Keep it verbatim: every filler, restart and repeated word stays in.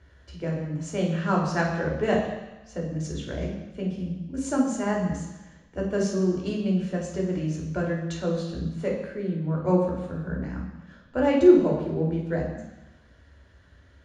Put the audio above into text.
together in the same house after a bit," said Missus Ray, thinking with some sadness that those little evening festivities of buttered toast and thick cream were over for her now. "But I do hope you will be friends."